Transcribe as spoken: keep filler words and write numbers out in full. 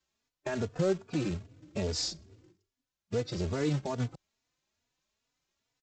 And the third key is, which is a very important